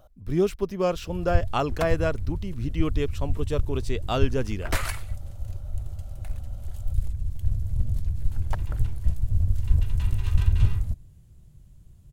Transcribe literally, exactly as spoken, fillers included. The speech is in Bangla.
বৃহস্পতিবার সন্ধ্যায় আল কায়েদার দুটি ভিডিও টেপ সম্প্রচার করেছে আল জাজিরা।